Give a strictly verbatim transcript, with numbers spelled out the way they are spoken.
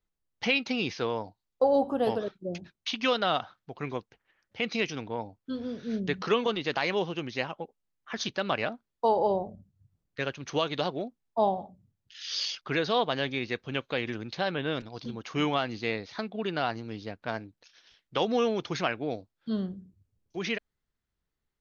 페인팅이 있어. 오, 그래, 뭐 그래, 그래. 피규어나 뭐 그런 거 페인팅 해주는 거. 응, 응, 근데 응. 그런 건 이제 나이 먹어서 좀 이제 할 수 있단 말이야. 어, 어, 내가 좀 좋아하기도 하고. 어. 그래서 만약에 이제 번역가 일을 은퇴하면은 어디 응, 뭐 조용한 이제 산골이나 아니면 이제 약간 너무 도시 말고 응. 도시랑